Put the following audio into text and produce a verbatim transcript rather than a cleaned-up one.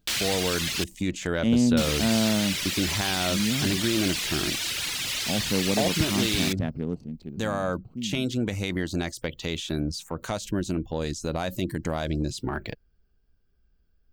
forward with future episodes, and, uh, we can have yeah. an agreement of terms. Also, whatever Ultimately, app you're listening to, there are please. changing behaviors and expectations for customers and employees that I think are driving this market.